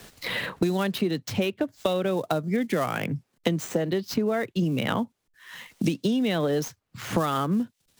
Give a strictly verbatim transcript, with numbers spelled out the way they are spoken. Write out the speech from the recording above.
We want you to take a photo of your drawing and send it to our email. The email is from